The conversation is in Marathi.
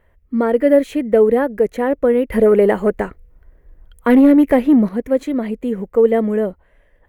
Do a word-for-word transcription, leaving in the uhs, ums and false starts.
मार्गदर्शित दौरा गचाळपणे ठरवलेला होता आणि आम्ही काही महत्त्वाची माहिती हुकवल्यामुळं